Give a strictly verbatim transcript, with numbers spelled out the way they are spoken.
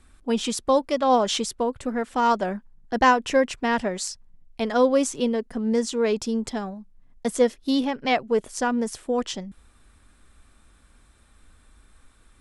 When she spoke at all, she spoke to her father about church matters, and always in a commiserating tone, as if he had met with some misfortune.